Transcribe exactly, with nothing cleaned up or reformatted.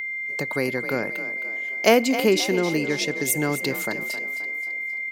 the greater good. Educational leadership is no different.